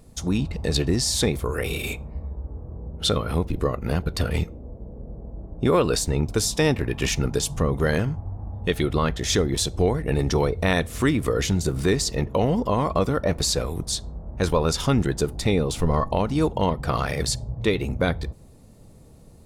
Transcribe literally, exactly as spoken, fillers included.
sweet as it is savory. So I hope you brought an appetite. You're listening to the standard edition of this program. If you would like to show your support and enjoy ad-free versions of this and all our other episodes, as well as hundreds of tales from our audio archives dating back to